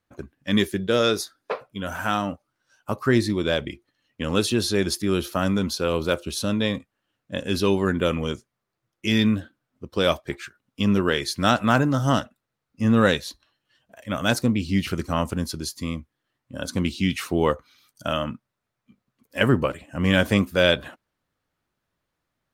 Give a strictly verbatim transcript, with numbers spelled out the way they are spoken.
And if it does, you know, how how crazy would that be? You know, let's just say the Steelers find themselves after Sunday is over and done with in the playoff picture, in the race, not not in the hunt, in the race. You know, that's going to be huge for the confidence of this team. You know, it's going to be huge for um, everybody. I mean, I think that